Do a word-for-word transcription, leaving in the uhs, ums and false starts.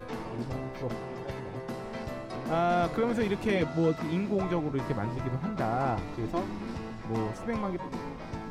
아 그러면서 이렇게 뭐 인공적으로 이렇게 만들기도 한다. 그래서 뭐 수백만 개